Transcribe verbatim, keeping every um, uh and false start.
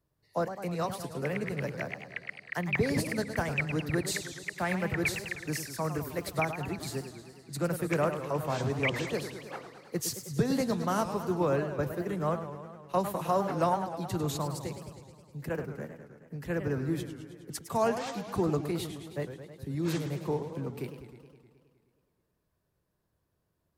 or any obstacle or anything like that. And based on the time with which time at which this sound reflects back and reaches it, it's going to figure out how far away the object is. It's building a map of the world by figuring out how far, how long each of those sounds take. Incredible, right? Incredible evolution. It's called echolocation, right? So using an echo to locate.